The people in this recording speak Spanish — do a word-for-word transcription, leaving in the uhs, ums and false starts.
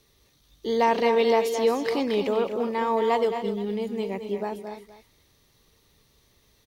La revelación generó una ola de opiniones negativas